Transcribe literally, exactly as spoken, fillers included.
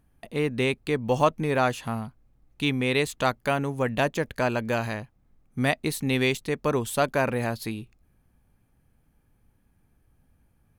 ਇਹ ਦੇਖ ਕੇ ਬਹੁਤ ਨਿਰਾਸ਼ ਹਾਂ ਕਿ ਮੇਰੇ ਸਟਾਕਾਂ ਨੂੰ ਵੱਡਾ ਝਟਕਾ ਲੱਗਾ ਹੈ। ਮੈਂ ਇਸ ਨਿਵੇਸ਼ 'ਤੇ ਭਰੋਸਾ ਕਰ ਰਿਹਾ ਸੀ।